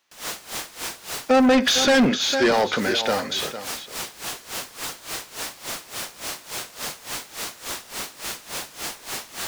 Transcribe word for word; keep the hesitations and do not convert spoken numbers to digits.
That makes sense, the alchemist answered.